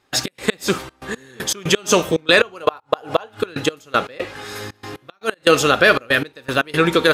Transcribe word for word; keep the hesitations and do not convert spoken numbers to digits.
Es que es un, es un Johnson junglero. Bueno, va, va, va con el Johnson A P. Va con el Johnson A P, pero obviamente Cesami es el único que